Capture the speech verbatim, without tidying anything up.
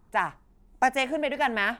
จ้ะป้าเจขึ้นไปด้วยกันไหม